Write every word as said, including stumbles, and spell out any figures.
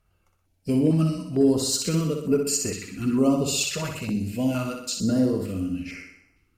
The woman wore scarlet lipstick and rather striking violet nail varnish.